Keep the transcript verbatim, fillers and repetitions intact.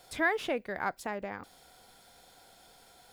Turn shaker upside down.